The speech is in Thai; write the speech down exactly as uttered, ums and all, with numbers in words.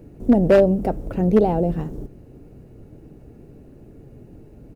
เหมือนเดิมกับครั้งที่แล้วเลยค่ะ